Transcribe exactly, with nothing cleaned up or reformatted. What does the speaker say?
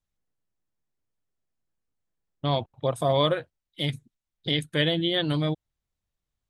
No, por favor, es- esperen, niña, no me